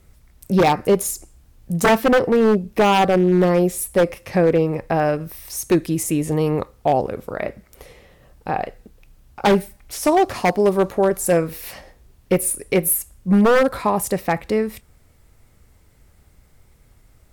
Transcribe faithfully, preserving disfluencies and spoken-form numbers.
yeah, it's definitely got a nice thick coating of spooky seasoning all over it. Uh, I saw a couple of reports of it's it's more cost effective